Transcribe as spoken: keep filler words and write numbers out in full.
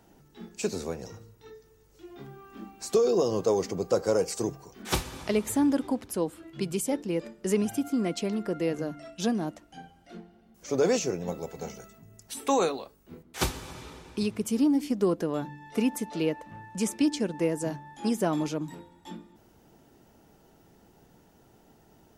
Чего ты звонила? Стоило оно того, чтобы так орать в трубку? Александр Купцов, пятьдесят лет, заместитель начальника ДЭЗа, женат. Что, до вечера не могла подождать? Стоило. Екатерина Федотова, тридцать лет, диспетчер ДЭЗа, не замужем.